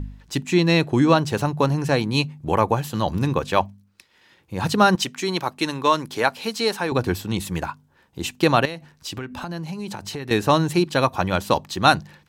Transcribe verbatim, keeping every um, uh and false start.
집주인의 고유한 재산권 행사이니 뭐라고 할 수는 없는 거죠. 하지만 집주인이 바뀌는 건 계약 해지의 사유가 될 수는 있습니다. 쉽게 말해 집을 파는 행위 자체에 대해선 세입자가 관여할 수 없지만